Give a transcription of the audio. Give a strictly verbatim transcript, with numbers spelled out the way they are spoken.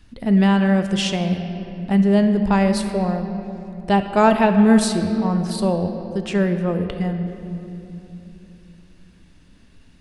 and manner of the shame, and then the pious form, that God have mercy on the soul, the jury voted him.